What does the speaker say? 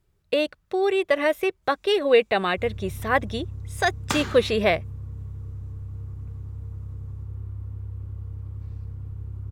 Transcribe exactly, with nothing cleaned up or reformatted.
एक पूरी तरह से पके हुए टमाटर की सादगी सच्ची खुशी है।